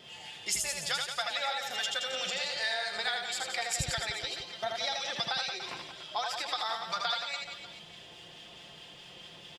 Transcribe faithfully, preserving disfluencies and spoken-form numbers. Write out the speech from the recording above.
इससे जस्ट पहले वाले सेमेस्टर में मुझे मेरा एडमिशन कैंसिल करने की प्रक्रिया मुझे बताई गई थी और इसके बताई गई